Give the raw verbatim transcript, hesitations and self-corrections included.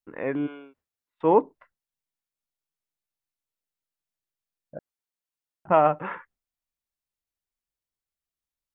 الصوت.